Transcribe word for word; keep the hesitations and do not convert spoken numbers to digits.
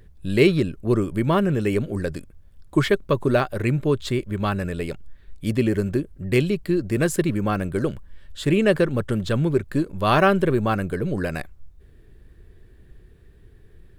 லேயில் ஒரு விமான நிலையம் உள்ளது, குஷக் பகுலா ரிம்போச்சே விமான நிலையம், இதிலிருந்து டெல்லிக்கு தினசரி விமானங்களும், ஸ்ரீநகர் மற்றும் ஜம்முவிற்கு வாராந்திர விமானங்களும் உள்ளன.